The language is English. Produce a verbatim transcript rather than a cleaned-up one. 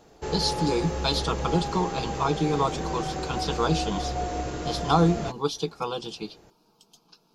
This view, based on political and ideological considerations, has no linguistic validity.